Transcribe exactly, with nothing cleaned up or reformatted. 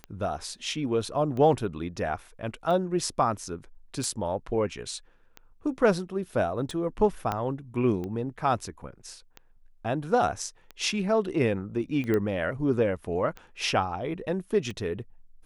Thus she was unwontedly deaf and unresponsive to Small Porges, who presently fell into a profound gloom in consequence. And thus she held in the eager mare, who therefore shied and fidgeted,